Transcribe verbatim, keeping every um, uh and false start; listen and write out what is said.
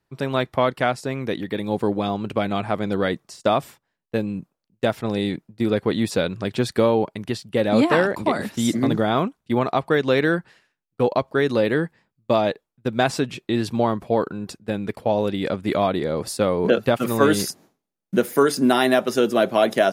something like podcasting, that you're getting overwhelmed by not having the right stuff, then definitely do like what you said. Like just go and just get out yeah, there and get your feet mm-hmm. on the ground. If you want to upgrade later, go upgrade later. But the message is more important than the quality of the audio. So the, definitely... The first, the first nine episodes of my podcast